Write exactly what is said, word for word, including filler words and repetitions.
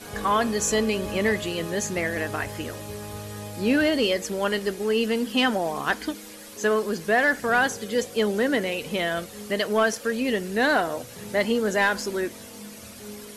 condescending energy in this narrative, I feel. You idiots wanted to believe in Camelot, so it was better for us to just eliminate him than it was for you to know that he was absolute